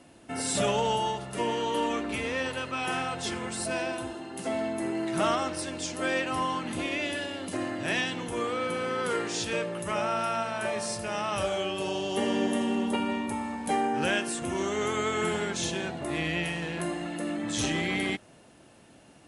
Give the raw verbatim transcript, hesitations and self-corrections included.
So forget about yourself, concentrate on Him and worship Christ our Lord. Let's worship Him.